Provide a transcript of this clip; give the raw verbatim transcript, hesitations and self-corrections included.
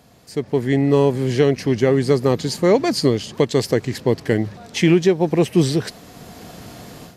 Powinno wziąć udział i zaznaczyć swoją obecność podczas takich spotkań. Ci ludzie po prostu z...